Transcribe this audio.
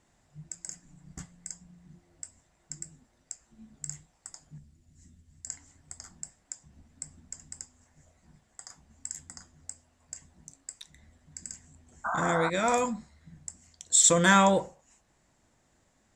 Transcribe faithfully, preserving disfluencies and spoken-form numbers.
There we go. So now